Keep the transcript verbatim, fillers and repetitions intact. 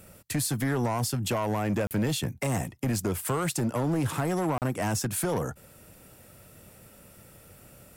to severe loss of jawline definition, and it is the first and only hyaluronic acid filler